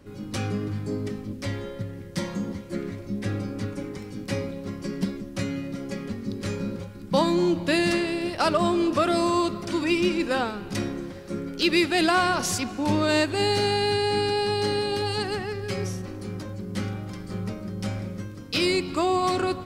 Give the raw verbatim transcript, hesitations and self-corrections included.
Ponte al hombro tu vida y vívela si puedes. Y corta